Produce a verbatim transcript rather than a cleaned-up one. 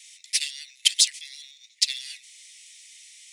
Time, chips are fun. Time.